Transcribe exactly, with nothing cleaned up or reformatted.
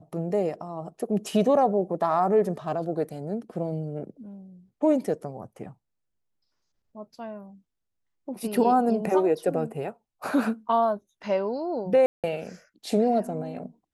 바쁜데, 아, 조금 뒤돌아보고 나를 좀 바라보게 되는 그런 음, 포인트였던 것 같아요. 맞아요. 혹시 이 좋아하는 배우 여쭤봐도 인상충, 돼요? 아, 배우? 네, 중요하잖아요. 배우,